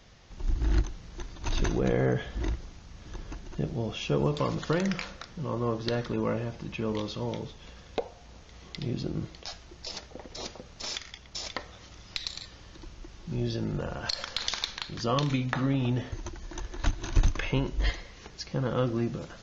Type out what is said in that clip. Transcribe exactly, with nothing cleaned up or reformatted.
to where it will show up on the frame, and I'll know exactly where I have to drill those holes using using uh, zombie green paint. It's kind of ugly, but